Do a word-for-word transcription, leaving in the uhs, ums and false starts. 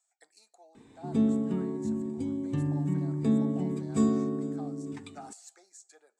an equally bad experience if you were a baseball fan or a football fan, because the space didn't